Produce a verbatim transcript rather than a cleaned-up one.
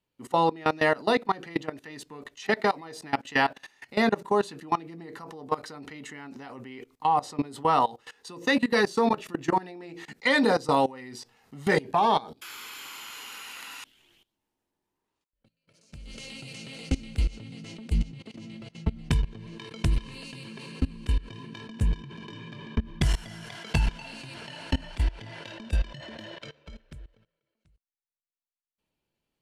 follow me on there, like my page on Facebook, check out my Snapchat, and of course, if you want to give me a couple of bucks on Patreon, that would be awesome as well. So thank you guys so much for joining me, and as always, vape on!